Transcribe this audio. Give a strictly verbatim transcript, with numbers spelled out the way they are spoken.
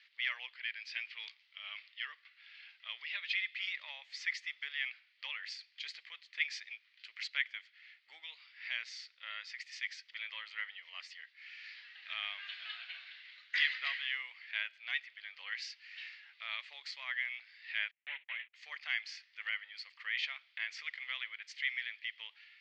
We are located in Central um, Europe. Uh, we have a G D P of sixty billion dollars. Just to put things into perspective, Google has uh, sixty-six billion dollars revenue last year. Um, B M W had ninety billion dollars. Uh, Volkswagen had four point four times the revenues of Croatia, and Silicon Valley, with its three million people,